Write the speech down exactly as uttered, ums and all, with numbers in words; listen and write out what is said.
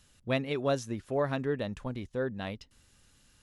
when it was the four hundred and twenty-third night,